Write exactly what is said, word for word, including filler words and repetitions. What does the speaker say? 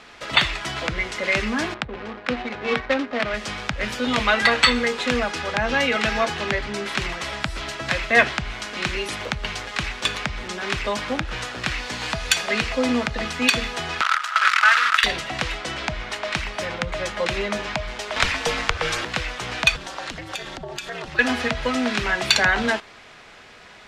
Ponen crema, su gusto si gustan, pero es, esto nomás va con leche evaporada. Yo le voy a poner mis nueces y listo. Un antojo rico y nutritivo. Prepárense, se los recomiendo. Este lo pueden hacer con manzana.